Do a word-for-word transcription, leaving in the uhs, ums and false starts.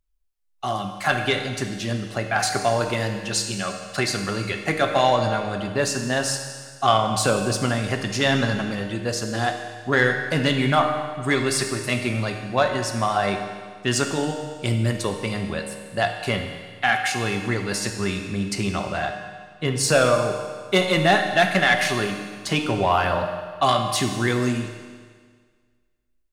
um, kind of get into the gym to play basketball again, just, you know, play some really good pickup ball, and then I want to do this and this. Um, so this morning I hit the gym, and then I'm going to do this and that. Where, and then you're not realistically thinking, like, what is my physical and mental bandwidth that can actually realistically maintain all that? And so, and, and that, that can actually take a while um, to really